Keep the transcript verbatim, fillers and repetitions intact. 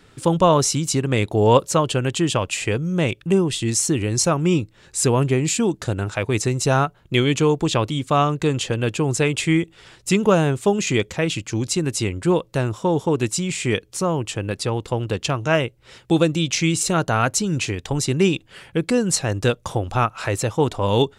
风暴袭击了美国，造成了至少全美六十四人丧命，死亡人数可能还会增加。纽约州不少地方更成了重灾区。尽管风雪开始逐渐的减弱，但厚厚的积雪造成了交通的障碍，部分地区下达禁止通行令，而更惨的恐怕还在后头。